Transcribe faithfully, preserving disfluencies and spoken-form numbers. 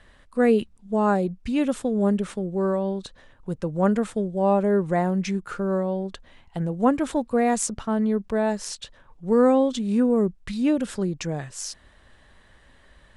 great, wide, beautiful, wonderful world, with the wonderful water round you curled, and the wonderful grass upon your breast, world, you are beautifully dressed.